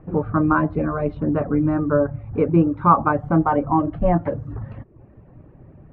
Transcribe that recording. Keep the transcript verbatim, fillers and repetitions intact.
People from my generation that remember it being taught by somebody on campus.